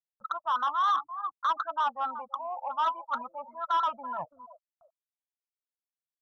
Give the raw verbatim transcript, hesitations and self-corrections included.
गोजानाहा आं खोनादों बेखौ अमा बिबुनिफ्रायसो बानायदोंनो।